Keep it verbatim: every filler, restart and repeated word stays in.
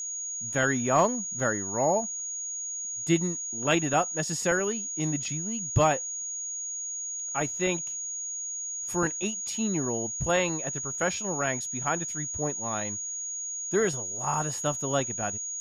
very young, very raw, didn't light it up necessarily in the G League, but I think for an eighteen-year-old playing at the professional ranks behind the three-point line, there is a lot of stuff to like about him.